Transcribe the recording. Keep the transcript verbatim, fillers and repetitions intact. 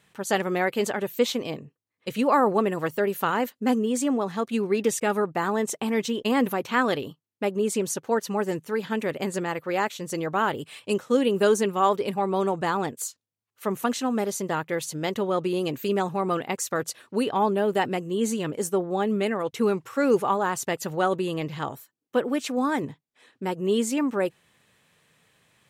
percent of Americans are deficient in. If you are a woman over thirty-five, magnesium will help you rediscover balance, energy, and vitality. Magnesium supports more than three hundred enzymatic reactions in your body, including those involved in hormonal balance. From functional medicine doctors to mental well-being and female hormone experts, we all know that magnesium is the one mineral to improve all aspects of well-being and health. But which one? Magnesium Break...